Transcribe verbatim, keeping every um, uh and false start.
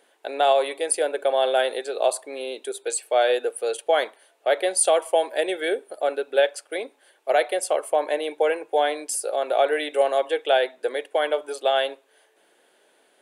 And now you can see on the command line it is asking me to specify the first point. I can start from anywhere on the black screen, or I can start from any important points on the already drawn object, like the midpoint of this line.